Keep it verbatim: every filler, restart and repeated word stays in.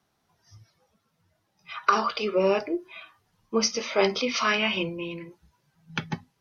Auch die Worden musste Friendly Fire hinnehmen.